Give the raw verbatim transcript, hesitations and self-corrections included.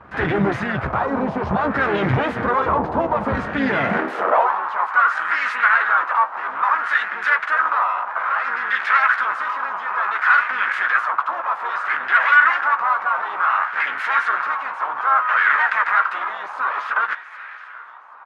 Die Musik, bayerische Schmankerl und Hofbräu Oktoberfestbier. Freut euch auf das Wiesn-Highlight ab dem neunzehnten September. Rein in die Tracht und sichere dir deine Karten für das Oktoberfest in der Europapark Arena. Infos und Tickets unter europapark punkt de slash